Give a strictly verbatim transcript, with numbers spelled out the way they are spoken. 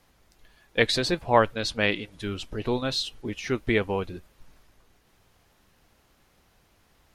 Excessive hardness may induce brittleness, which should be avoided.